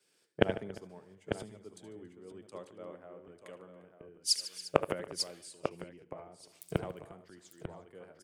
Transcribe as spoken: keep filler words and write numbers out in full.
And I think it's the more interesting of the two. We really talked about how the government is affected by these social media bots and how the country Sri Lanka has